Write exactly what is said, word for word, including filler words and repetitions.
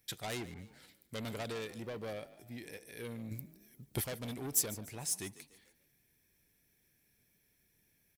schreiben, weil man gerade lieber über, wie äh, ähm, befreit man den Ozean von Plastik